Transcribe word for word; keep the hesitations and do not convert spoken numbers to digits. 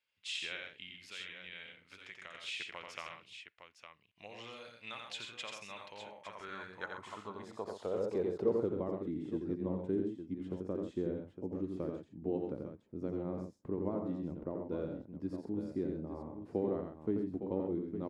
się i wzajemnie wytykać się palcami. się palcami. Może nadszedł czas na to, aby jako środowisko strzeleckie trochę bardziej się zjednoczyć i przestać się obrzucać błotem. Zamiast prowadzić naprawdę dyskusje na forach facebookowych, na